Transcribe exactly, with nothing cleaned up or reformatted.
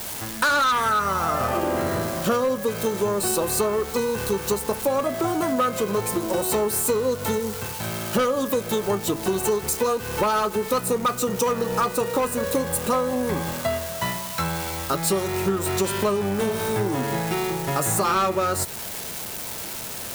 Ah! Hey, Victor, you're so silky. Just the thought of being around you makes me all so silky. Hey, Vicky, won't you please explain why you get so much enjoyment out of causing kids pain? A chick who's just plain mean, a sour